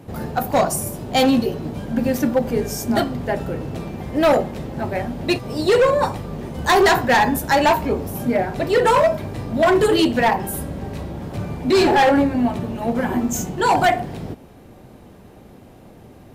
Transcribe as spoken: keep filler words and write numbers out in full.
Of course, any day. Because the book is not the, that good. No. Okay. Be you know, I love brands. I love clothes. Yeah. But you don't want to read brands. Do you? I don't even want to know brands. No, but